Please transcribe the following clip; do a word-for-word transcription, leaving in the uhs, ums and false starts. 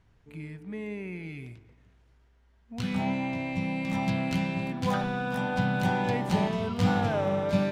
Give me weed, wines, and